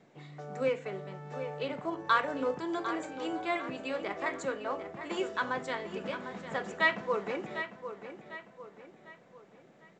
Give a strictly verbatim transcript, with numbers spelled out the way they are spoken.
ধুয়ে ফেলবেন। এরকম আরো নতুন নতুন স্কিন কেয়ার ভিডিও দেখার জন্য প্লিজ আমার চ্যানেলটিকে সাবস্ক্রাইব করবেন।